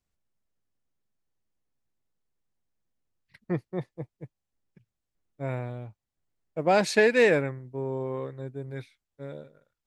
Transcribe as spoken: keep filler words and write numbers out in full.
Ee, Ben şey de yerim, bu ne denir? Ee,